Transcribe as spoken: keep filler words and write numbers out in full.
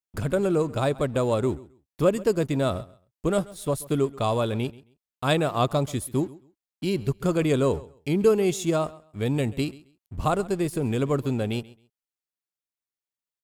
ఘటనలో గాయపడ్డవారు త్వరితగతిన పునఃస్వస్థులు కావాలని ఆయన ఆకాంక్షిస్తూ, ఈ దుఃఖఘడియలో ఇండోనేషియా వెన్నంటి భారతదేశం నిలబడుతుందని